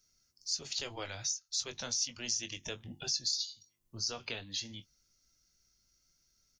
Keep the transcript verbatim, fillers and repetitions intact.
Sophia Wallace souhaite ainsi briser les tabous associés aux organes génitaux.